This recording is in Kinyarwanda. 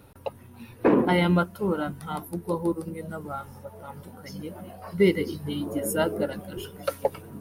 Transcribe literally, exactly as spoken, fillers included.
Aya matora ntavugwaho rumwe n'abantu batandukanye kubera inenge zagaragajwe